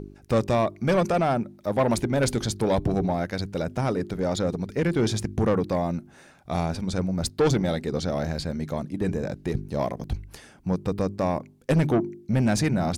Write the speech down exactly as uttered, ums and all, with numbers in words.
Tota, meillä on tänään varmasti menestyksestä tullaan puhumaan ja käsittelemään tähän liittyviä asioita, mutta erityisesti pureudutaan äh, semmoiseen mun mielestä tosi mielenkiintoiseen aiheeseen, mikä on identiteetti ja arvot. Mutta tota, ennen kuin mennään sinne asti,